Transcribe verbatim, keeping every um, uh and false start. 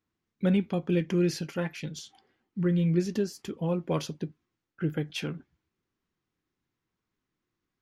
Many popular tourist attractions, bringing visitors to all parts of the prefecture.